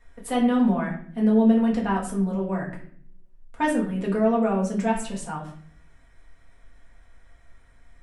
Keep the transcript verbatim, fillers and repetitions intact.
but said no more, and the woman went about some little work. Presently the girl arose and dressed herself.